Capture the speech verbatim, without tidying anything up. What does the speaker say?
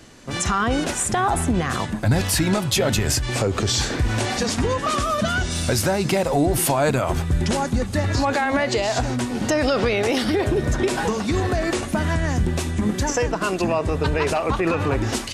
Time starts now. And a team of judges focus. Just move on up. As they get all fired up. Am I going red yet? Don't look me in the eye. Save the handle rather than me, that would be lovely.